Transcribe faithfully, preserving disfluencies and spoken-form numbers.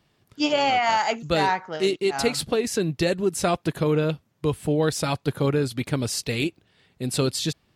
Yeah, exactly. But it, it yeah. takes place in Deadwood, South Dakota, before South Dakota has become a state. And so it's just